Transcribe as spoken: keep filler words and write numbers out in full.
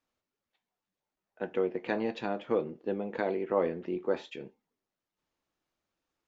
A doedd y caniatâd hwn ddim yn cael ei roi yn ddigwestiwn.